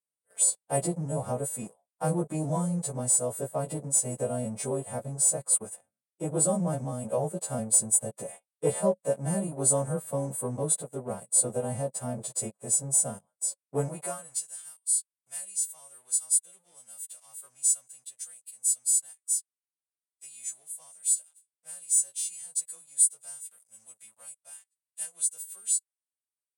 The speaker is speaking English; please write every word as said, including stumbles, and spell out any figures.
I didn't know how to feel. I would be lying to myself if I didn't say that I enjoyed having sex with him. It was on my mind all the time since that day. It helped that Maddie was on her phone for most of the ride so that I had time to take this in silence. When we got into the house, Maddie's father was hospitable enough to offer me something to drink and some snacks. The usual father stuff. Maddie said she had to go use the bathroom and would be right back. That was the first